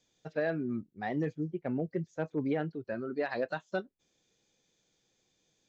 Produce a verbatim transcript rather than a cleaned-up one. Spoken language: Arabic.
فاهم، مع ان الفلوس دي كان ممكن تسافروا بيها انتوا وتعملوا بيها حاجات احسن.